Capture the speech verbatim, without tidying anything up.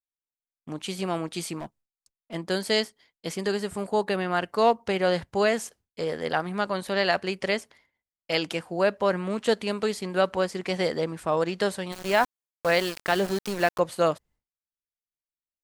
muchísimo, muchísimo. Entonces, eh, siento que ese fue un juego que me marcó, pero después eh, de la misma consola de la Play tres, el que jugué por mucho tiempo y sin duda puedo decir que es de, de mis favoritos hoy en día, fue el Call of Duty Black Ops dos.